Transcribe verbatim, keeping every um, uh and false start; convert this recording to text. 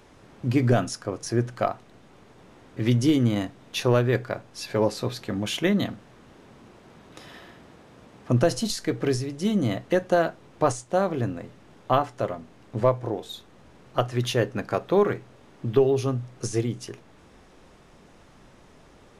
гигантского цветка. Видение человека с философским мышлением. Фантастическое произведение – это поставленный автором вопрос, отвечать на который должен зритель.